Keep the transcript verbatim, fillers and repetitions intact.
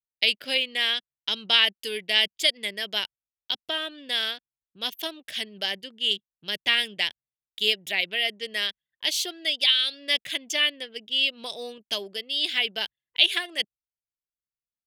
ꯑꯩꯈꯣꯏꯅ ꯑꯝꯕꯥꯠꯇꯨꯔꯗ ꯆꯠꯅꯅꯕ ꯑꯄꯥꯝꯅ ꯃꯐꯝ ꯈꯟꯕ ꯑꯗꯨꯒꯤ ꯃꯇꯥꯡꯗ ꯀꯦꯕ ꯗ꯭ꯔꯥꯏꯕꯔ ꯑꯗꯨꯅ ꯑꯁꯨꯝꯅ ꯌꯥꯝꯅ ꯈꯟꯖꯥꯟꯅꯕꯒꯤ ꯃꯑꯣꯡ ꯇꯧꯒꯅꯤ ꯍꯥꯏꯕ ꯑꯩꯍꯥꯛꯅ